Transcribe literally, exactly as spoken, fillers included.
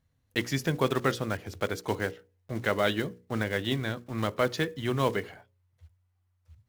Existen cuatro personajes para escoger: un caballo, una gallina, un mapache y una oveja.